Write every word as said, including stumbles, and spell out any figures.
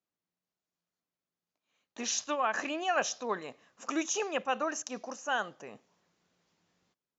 ты что охренела что ли включи мне подольские курсанты